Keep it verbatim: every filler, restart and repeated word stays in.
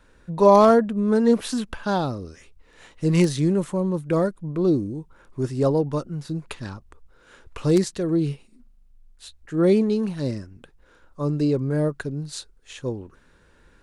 guard municipale, in his uniform of dark blue with yellow buttons and cap, placed a restraining hand on the American's shoulder.